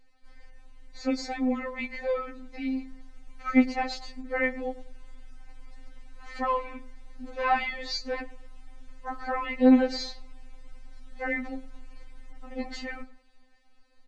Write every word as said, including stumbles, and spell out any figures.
Since I want to recode the pretest variable from the values that are currently in this variable into